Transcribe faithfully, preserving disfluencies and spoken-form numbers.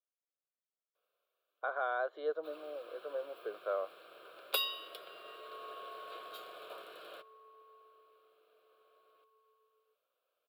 Ajá, sí, eso mismo, eso mismo pensaba.